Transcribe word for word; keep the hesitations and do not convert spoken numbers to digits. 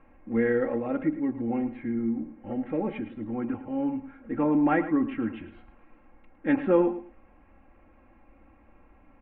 where a lot of people are going to home fellowships. They're going to home, they call them micro churches. And so